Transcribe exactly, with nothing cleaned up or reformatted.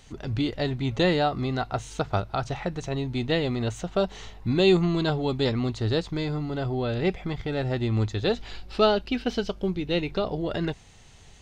البداية من الصفر. أتحدث عن البداية من الصفر. ما يهمنا هو بيع المنتجات، ما يهمنا هو الربح من خلال هذه المنتجات. فكيف ستقوم بذلك؟ هو أنك